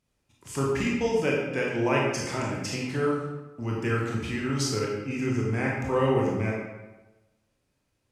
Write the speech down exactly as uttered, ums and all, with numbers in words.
For people that, that like to kind of tinker with their computers, uh, either the Mac Pro or the Mac